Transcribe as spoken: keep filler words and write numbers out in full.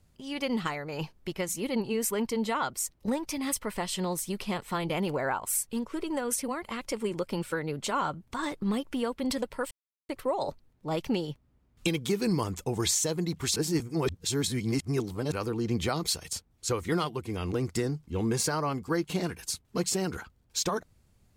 You didn't hire me because you didn't use LinkedIn Jobs. LinkedIn has professionals you can't find anywhere else, including those who aren't actively looking for a new job, but might be open to the perfect role, like me. In a given month, over seventy percent of other leading job sites. So if you're not looking on LinkedIn, you'll miss out on great candidates like Sandra. Start